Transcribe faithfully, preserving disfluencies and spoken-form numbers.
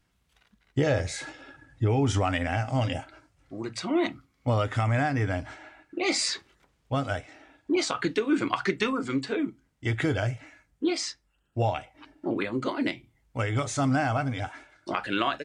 Yes. You're always running out, aren't you? All the time. Well, they're coming handy then. Yes. Weren't they? Yes, I could do with them. I could do with them too. You could, eh? Yes. Why? Well, we haven't got any. Well, you've got some now, haven't you? Well, I can light the